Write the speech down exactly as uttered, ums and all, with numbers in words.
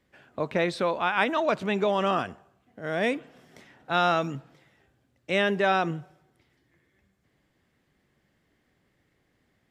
Okay, so I, I know what's been going on, all right? Um, and um,